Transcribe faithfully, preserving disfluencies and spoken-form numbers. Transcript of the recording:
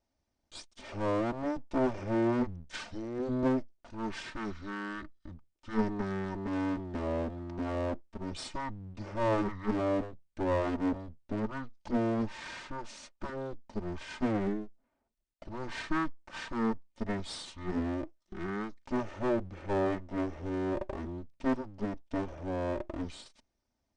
स्थानतः धूमकेशः इत्यनेन नाम्ना प्रसिद्धायां पारम्परिको शिफ्टिंग कृषौ कृषिक्षेत्रस्य एकः भागः अन्तर्गतः अस्ति।